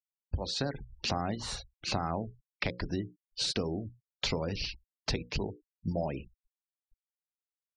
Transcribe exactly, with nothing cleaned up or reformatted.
Poser, llaeth, llaw, cegddu, stow, troell, teitl, moi.